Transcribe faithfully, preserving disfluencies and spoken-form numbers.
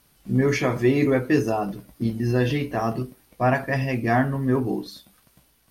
O meu chaveiro é pesado e desajeitado para carregar no meu bolso.